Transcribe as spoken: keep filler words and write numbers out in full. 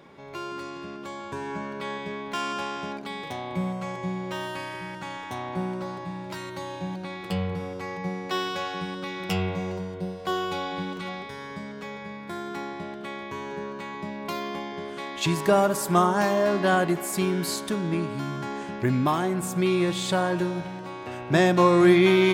She's got a smile that it seems to me reminds me of childhood memory.